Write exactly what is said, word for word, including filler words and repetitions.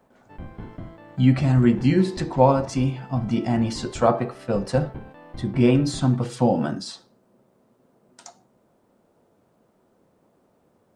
You can reduce the quality of the anisotropic filter to gain some performance.